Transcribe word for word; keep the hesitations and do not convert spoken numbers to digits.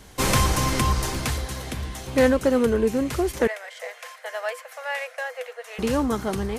Ano ka naman unidun ko? Story Mashen. Nada Voice of America, delivery radio makamane.